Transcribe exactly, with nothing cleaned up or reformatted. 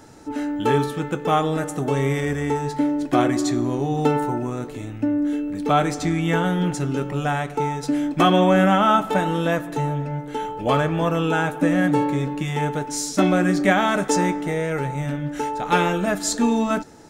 Lives with the bottle, that's the way it is. His body's too old for working, but his body's too young to look like his. Mama went off and left him, wanted more to life than he could give, but somebody's gotta take care of him. So I left school.